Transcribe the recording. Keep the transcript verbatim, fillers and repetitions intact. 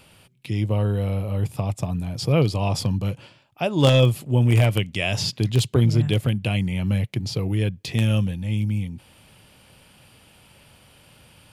gave our uh, our thoughts on that. So that was awesome. But I love when we have a guest. It just brings yeah. a different dynamic. And so we had Tim and Amy and